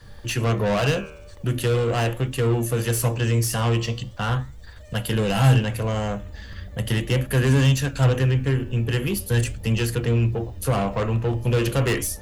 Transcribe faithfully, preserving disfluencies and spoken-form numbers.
agora do que eu, a época que eu fazia só presencial e tinha que estar naquele horário, naquela, naquele tempo, porque às vezes a gente acaba tendo imprevisto, né? Tipo, tem dias que eu tenho um pouco, sei lá, eu acordo um pouco com dor de cabeça.